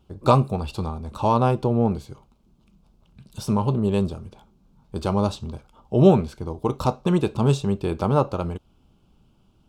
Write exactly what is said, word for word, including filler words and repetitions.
頑固な人ならね、買わないと思うんですよ。スマホで見れんじゃんみたいな。邪魔だしみたいな。思うんですけど、これ買ってみて試してみてダメだったらめ